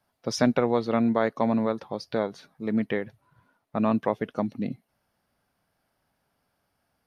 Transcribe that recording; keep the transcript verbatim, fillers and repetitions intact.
The centre was run by Commonwealth Hostels Limited, a non-profit company.